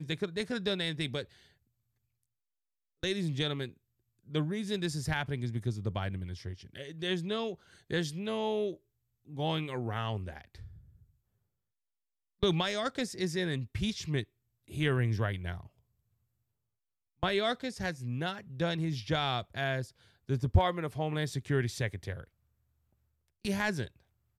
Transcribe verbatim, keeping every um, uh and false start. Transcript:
They could they could have done anything, but ladies and gentlemen, the reason this is happening is because of the Biden administration. There's no there's no going around that. Look, Mayorkas is in impeachment hearings right now. Mayorkas has not done his job as the Department of Homeland Security Secretary. He hasn't.